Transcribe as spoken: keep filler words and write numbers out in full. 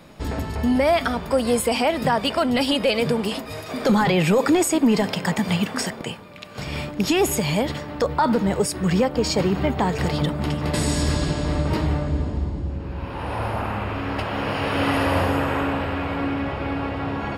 मैं आपको ये जहर दादी को नहीं देने दूंगी। तुम्हारे रोकने से मीरा के कदम नहीं रुक सकते। ये जहर तो अब मैं उस बुढ़िया के शरीर में डालकर ही रहूंगी।